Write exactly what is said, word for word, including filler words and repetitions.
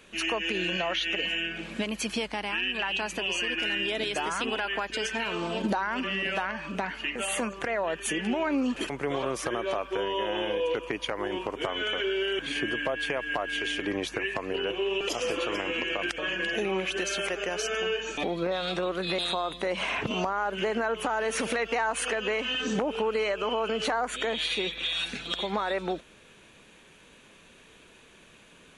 copiii noștri. Veniți în fiecare an la această biserică, la înviere? Este da. singura cu acest hram? Da, da, da. Sunt preoții buni. În primul rând sănătate, cred că e cea mai importantă. Și după aceea pace și liniște în familie. Asta e cel mai important. Liniște sufletească. Cu gânduri de foarte mari, de înălțare sufletească, de bucurie duhovnicească și cu mare bucurie.